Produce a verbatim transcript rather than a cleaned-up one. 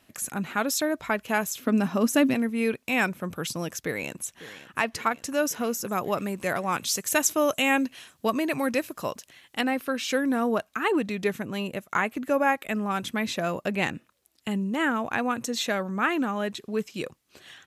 on how to start a podcast from the hosts I've interviewed and from personal experience. experience I've experience, talked to those hosts about what made their launch successful and what made it more difficult. And I for sure know what I would do differently if I could go back and launch my show again. And now I want to share my knowledge with you.